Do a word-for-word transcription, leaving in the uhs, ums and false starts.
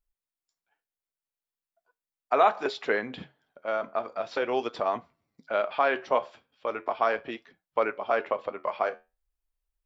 I like this trend. Um, I, I say it all the time. Uh, higher trough followed by higher peak, followed by higher trough, followed by higher